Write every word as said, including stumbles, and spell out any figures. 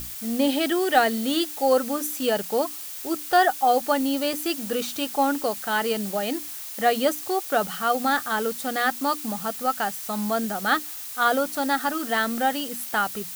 नेहरू र ली कोर्बुसियरको उत्तर-औपनिवेशिक दृष्टिकोणको कार्यान्वयन र यसको प्रभावमा आलोचनात्मक महत्त्वका सम्बन्धमा आलोचनाहरू राम्ररी स्थापित